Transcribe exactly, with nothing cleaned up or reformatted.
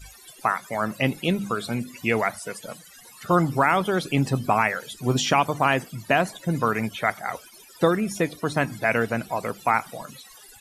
platform and in-person P O S system. Turn browsers into buyers with Shopify's best converting checkout, thirty-six percent better than other platforms.